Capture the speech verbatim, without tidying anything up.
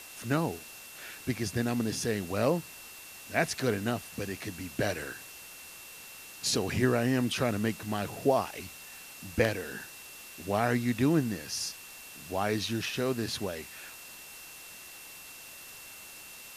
No, because then I'm going to say, well, that's good enough, but it could be better. So here I am trying to make my why better. Why are you doing this? Why is your show this way?